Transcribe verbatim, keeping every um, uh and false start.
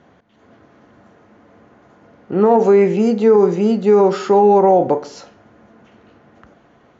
новые видео видео шоу роблокс